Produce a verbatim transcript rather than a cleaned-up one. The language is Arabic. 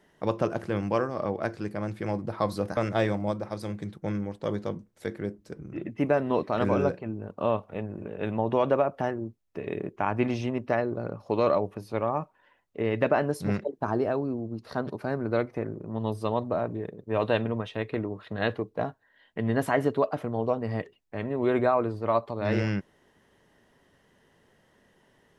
ابطل اكل من بره، او اكل كمان فيه مواد حافظه. طبعا ايوه، مواد حافظه ممكن تكون مرتبطه بفكره ال... دي بقى النقطة، أنا بقول لك ال... ال... اه ال- الموضوع ده بقى بتاع الت- التعديل الجيني بتاع الخضار أو في الزراعة. إيه ده بقى الناس م- مختلفة عليه قوي وبيتخانقوا، فاهم؟ لدرجة المنظمات بقى بي- بيقعدوا يعملوا مشاكل وخناقات وبتاع، إن الناس عايزة توقف الموضوع نهائي، فاهمني؟ ويرجعوا للزراعة الطبيعية. م-